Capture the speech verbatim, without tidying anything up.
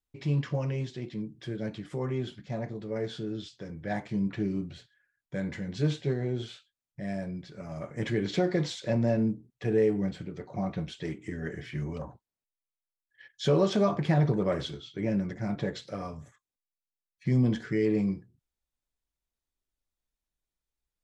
eighteen twenties to, eighteen, to nineteen forties, mechanical devices, then vacuum tubes, then transistors, and uh, integrated circuits. And then today we're in sort of the quantum state era, if you will. So let's talk about mechanical devices, again, in the context of humans creating